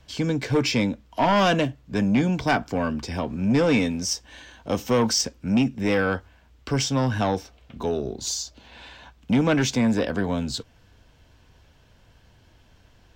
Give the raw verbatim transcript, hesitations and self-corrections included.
human coaching on the Noom platform to help millions of folks meet their personal health goals. Noom understands that everyone's